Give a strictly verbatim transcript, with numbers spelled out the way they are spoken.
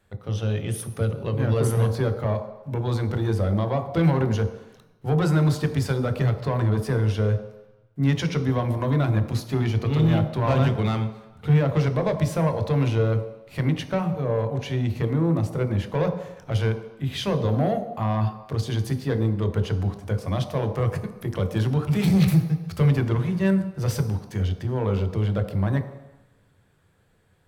akože je super, lebo ja, vlastne... hociaká blbosť im príde zaujímavá. To im hovorím, že vôbec nemusíte písať o takých aktuálnych veciach, že niečo, čo by vám v novinách nepustili, že toto mm, nie je aktuálne. Nám. Akože baba písala o tom, že chemička uh, učí chemiu na strednej škole a že ich šla domov a proste, že cíti, ak niekto peče buchty, tak sa naštvalo, pekla tiež buchty. Potom ide druhý deň, zase buchty a že ty vole, že to už je taký maniak.